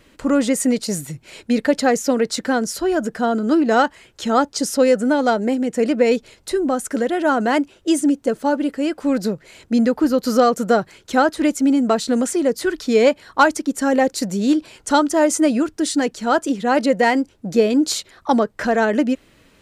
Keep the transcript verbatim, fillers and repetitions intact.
projesini çizdi. Birkaç ay sonra çıkan soyadı kanunuyla kağıtçı soyadını alan Mehmet Ali Bey tüm baskılara rağmen İzmit'te fabrikayı kurdu. bin dokuz yüz otuz altıda kağıt üretiminin başlamasıyla Türkiye artık ithalatçı değil, tam tersine yurt dışına kağıt ihraç eden genç ama kararlı bir